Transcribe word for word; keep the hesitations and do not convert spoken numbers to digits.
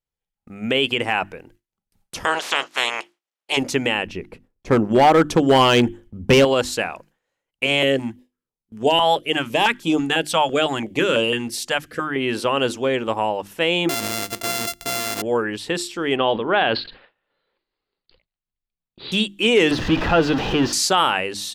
Make it happen. Turn something into magic. Turn water to wine. Bail us out. And while in a vacuum, that's all well and good, and Steph Curry is on his way to the Hall of Fame, Warriors history, and all the rest, he is, because of his size,